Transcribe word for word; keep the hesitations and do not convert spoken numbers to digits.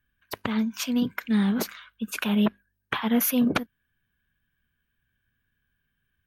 splanchnic nerves which carry parasympathetic